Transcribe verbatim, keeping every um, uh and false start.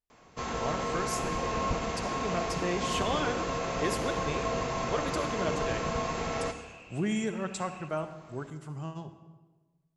Our first thing we're talking about today, Sean is with me. What are we talking about today? We are talking about working from home.